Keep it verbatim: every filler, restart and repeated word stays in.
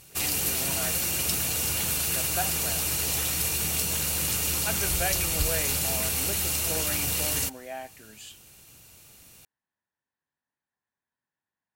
I've been banging away on liquid fluorine thorium reactors